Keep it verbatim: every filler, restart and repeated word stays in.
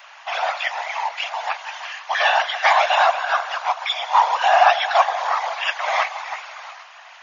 يراجع يوقنون أولئك على هدى من ربهم وأولئك هم المفلحون.